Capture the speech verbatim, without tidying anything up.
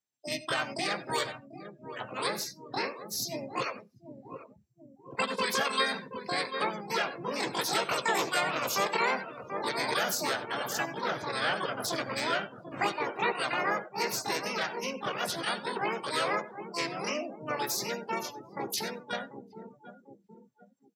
Y también pueden, a través de su web. Monitorizarle un día muy especial para todos y cada uno de nosotros, ya que gracias a la Asamblea General de las Naciones Unidas fue proclamado este Día Internacional del Voluntariado en mil novecientos ochenta.